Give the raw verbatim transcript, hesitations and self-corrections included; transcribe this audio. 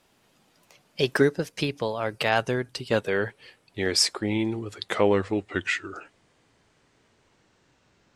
A group of people are gathered together near a screen with a colorful picture.